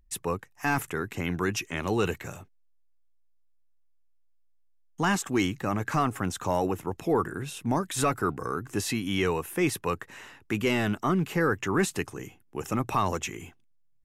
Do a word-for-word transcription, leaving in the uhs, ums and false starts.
Facebook after Cambridge Analytica. Last week, on a conference call with reporters, Mark Zuckerberg, the C E O of Facebook, began uncharacteristically with an apology.